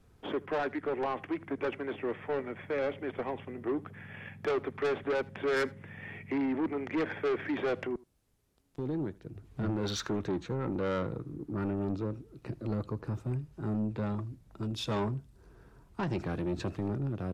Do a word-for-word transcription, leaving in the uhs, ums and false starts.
Surprised because last week the Dutch Minister of Foreign Affairs, Mister Hans van den Broek, told the press that uh, he wouldn't give uh, visa to... In Wigton, and there's a school teacher and a man who runs a, a local cafe, and uh, and so on. I think I'd have been something like that. I'd